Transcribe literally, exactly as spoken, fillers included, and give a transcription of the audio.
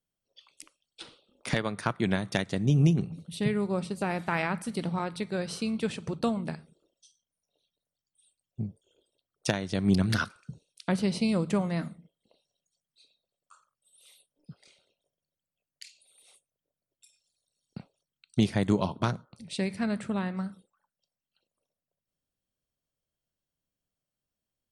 ใครบังคับอยู่นะใจจะนิ่งๆ所以如果是在打压自己的话这个心就是不动的ใจจะมีน้ำหนัก而且心有重量มีใครดูออกบ้าง谁看得出来吗